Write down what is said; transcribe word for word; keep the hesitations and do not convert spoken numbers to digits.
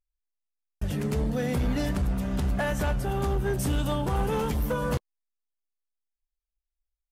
You were waiting as I dove into the waterfall.